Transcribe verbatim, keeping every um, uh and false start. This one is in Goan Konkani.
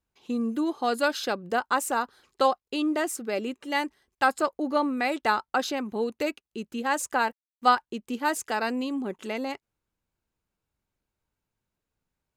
हिंदू हो जो शब्द आसा तो इंडस वॅलींतल्यान ताचो उगम मेळटा अशें भोवतेक इतिहासकार वा इतिहासकारांनी म्हटलेलें